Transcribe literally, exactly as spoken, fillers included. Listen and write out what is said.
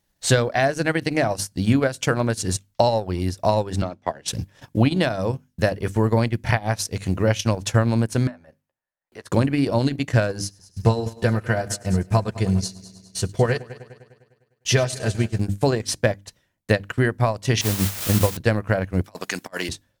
So as in everything else, the U S term limits is always, always nonpartisan. We know that if we're going to pass a congressional term limits amendment, it's going to be only because both Democrats and Republicans support it, just as we can fully expect that career politicians in both the Democratic and Republican parties